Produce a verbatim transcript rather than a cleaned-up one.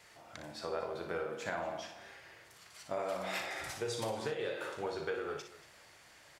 And so that was a bit of a challenge. Uh, this mosaic was a bit of a